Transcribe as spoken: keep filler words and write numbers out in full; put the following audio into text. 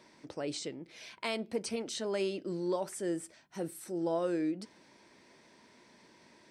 Completion and potentially losses have flowed